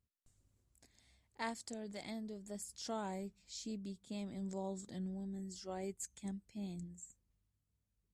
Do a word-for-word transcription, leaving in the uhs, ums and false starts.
After the end of the strike, she became involved in women's rights campaigns.